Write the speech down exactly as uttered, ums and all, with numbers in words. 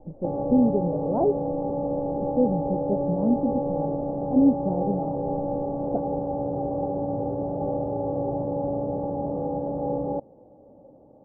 He said speed in the light. The servant had just mounted the car and was driving off. But